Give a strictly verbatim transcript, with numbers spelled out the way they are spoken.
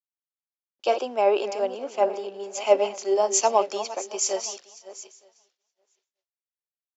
Getting married into a new family means having to learn some of these practices.